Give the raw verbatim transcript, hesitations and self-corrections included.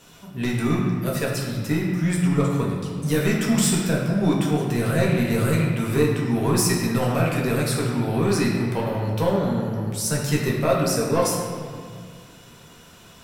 Les deux, infertilité plus douleur chronique. Il y avait tout ce tabou autour des règles, et les règles devaient être douloureuses. C'était normal que des règles soient douloureuses, et donc pendant longtemps, on ne s'inquiétait pas de savoir si